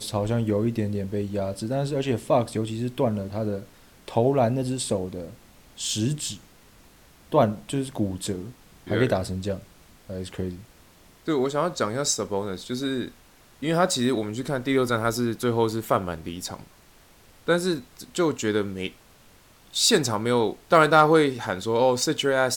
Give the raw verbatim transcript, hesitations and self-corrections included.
好像有一点点被压制，但是而且 Fox 尤其是断了他的投篮那只手的食指，断就是骨折，还可以打成这样，还是 crazy。对，我想要讲一下 Sabonis， 就是因为他其实我们去看第六战，他是最后是犯满离场，但是就觉得没现场没有，当然大家会喊说哦 sit your ass